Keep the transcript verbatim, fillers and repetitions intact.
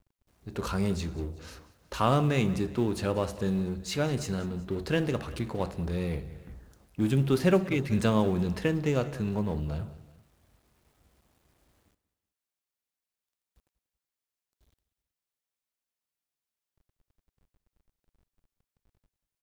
또 강해지고 다음에 이제 또 제가 봤을 때는 시간이 지나면 또 트렌드가 바뀔 것 같은데 요즘 또 새롭게 등장하고 있는 트렌드 같은 건 없나요?